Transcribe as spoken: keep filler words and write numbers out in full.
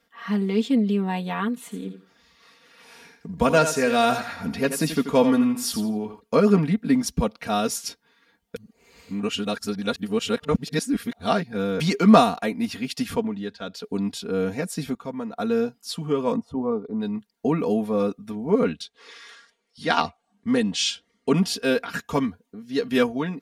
Hallöchen, lieber Janzi. Buonasera und herzlich willkommen zu eurem Lieblingspodcast. Wie immer eigentlich richtig formuliert hat. Und äh, herzlich willkommen an alle Zuhörer und Zuhörerinnen all over the world. Ja, Mensch. Und, äh, ach komm, wir, wir holen